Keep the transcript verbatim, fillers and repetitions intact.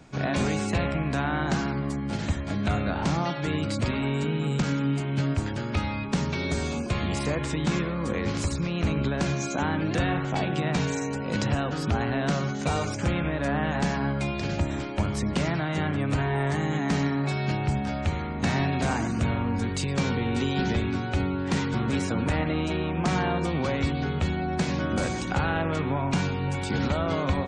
Every second down, another heart beats deep. You said for you it's meaningless. I'm deaf, I guess it helps my health. I'll scream it out. Once again I am your man. And I know that you'll be leaving. You'll be so many miles away, but I will want your love.